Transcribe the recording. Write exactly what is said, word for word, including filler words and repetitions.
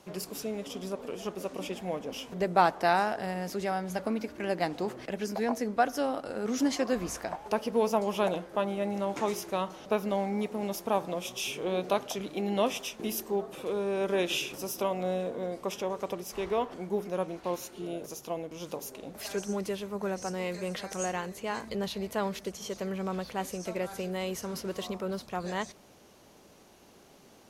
dyskusyjnych, czyli żeby zaprosić młodzież. Debata z udziałem znakomitych prelegentów reprezentujących bardzo różne środowiska. Takie było założenie. Pani Janina Ochojska pewną niepełnosprawność, tak, czyli inność. Biskup Ryś ze strony Kościoła katolickiego, główny rabin polski ze strony żydowskiej. Wśród młodzieży w ogóle panuje większa tolerancja. Nasze liceum szczyci się tym, że mamy klasy integracyjne i są osoby też niepełnosprawne.